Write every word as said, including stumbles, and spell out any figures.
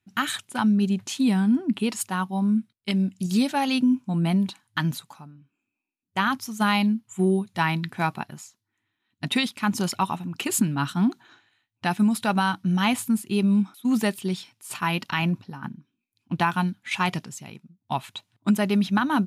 Achtsam meditieren geht es darum, im jeweiligen Moment anzukommen. Da zu sein, wo dein Körper ist. Natürlich kannst du das auch auf einem Kissen machen. Dafür musst du aber meistens eben zusätzlich Zeit einplanen. Und daran scheitert es ja eben oft. Und seitdem ich Mama